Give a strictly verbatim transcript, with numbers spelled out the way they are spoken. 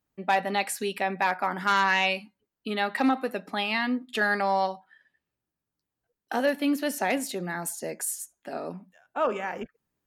by the next week I'm back on high. You know, come up with a plan, journal, other things besides gymnastics though. Oh yeah. You